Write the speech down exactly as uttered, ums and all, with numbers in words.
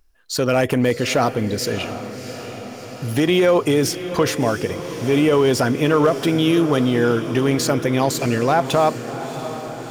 so that I can make a shopping decision. Video is push marketing. Video is I'm interrupting you when you're doing something else on your laptop.